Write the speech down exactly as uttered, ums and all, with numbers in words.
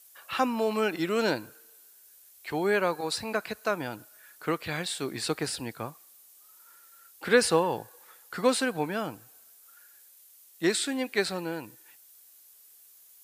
한 몸을 이루는 교회라고 생각했다면 그렇게 할 수 있었겠습니까? 그래서 그것을 보면 예수님께서는